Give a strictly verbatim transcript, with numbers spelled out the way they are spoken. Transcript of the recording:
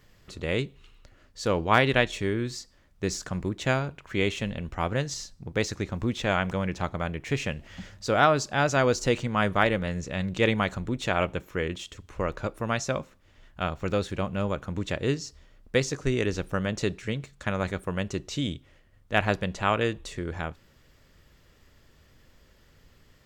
today. So why did I choose this kombucha, creation in Providence? Well, basically kombucha, I'm going to talk about nutrition. So as, as I was taking my vitamins and getting my kombucha out of the fridge to pour a cup for myself, uh, for those who don't know what kombucha is, basically it is a fermented drink, kind of like a fermented tea that has been touted to have